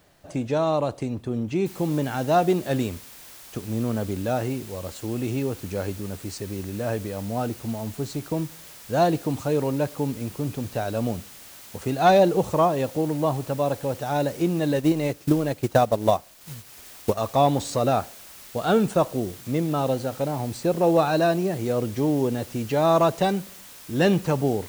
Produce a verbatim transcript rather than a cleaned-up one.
تجارة تنجيكم من عذاب أليم تؤمنون بالله ورسوله وتجاهدون في سبيل الله بأموالكم وأنفسكم ذلكم خير لكم إن كنتم تعلمون. وفي الآية الأخرى يقول الله تبارك وتعالى إن الذين يتلون كتاب الله وأقاموا الصلاة وأنفقوا مما رزقناهم سرا وعلانية يرجون تجارة لن تبور